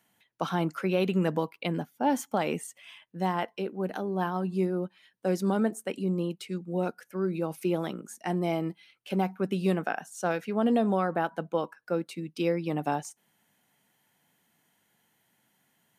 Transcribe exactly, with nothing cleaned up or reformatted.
behind creating the book in the first place, that it would allow you those moments that you need to work through your feelings and then connect with the universe. So if you want to know more about the book, go to Dear Universe.